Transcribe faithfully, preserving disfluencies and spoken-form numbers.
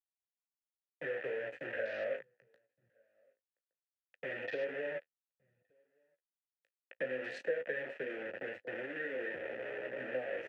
Antonio, and then step into this really nice